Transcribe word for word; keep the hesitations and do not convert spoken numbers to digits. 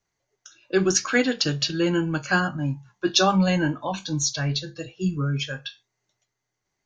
It was credited to Lennon-McCartney, but John Lennon often stated that he wrote it.